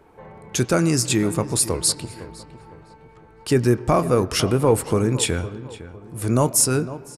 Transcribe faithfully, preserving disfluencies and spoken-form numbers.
Czytanie z Dziejów Apostolskich. Kiedy Paweł przebywał w Koryncie, w nocy